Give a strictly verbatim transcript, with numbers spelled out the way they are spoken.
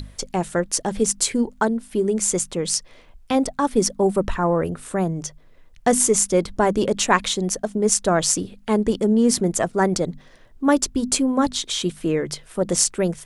efforts of his two unfeeling sisters and of his overpowering friend. Assisted by the attractions of Miss Darcy and the amusements of London, might be too much, she feared, for the strength